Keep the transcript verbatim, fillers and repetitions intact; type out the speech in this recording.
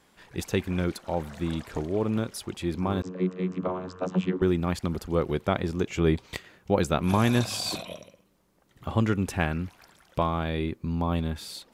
It's taken note of the coordinates, which is minus eight eighty by minus. That's actually a really nice number to work with. That is literally, what is that? Minus one hundred ten by minus